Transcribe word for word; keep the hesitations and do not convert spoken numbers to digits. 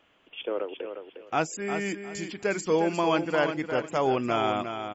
asi tichitarisao mawandiro ari kuita tsaona